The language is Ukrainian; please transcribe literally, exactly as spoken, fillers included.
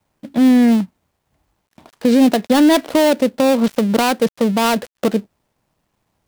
скажімо так, я не проти того, щоб брати собак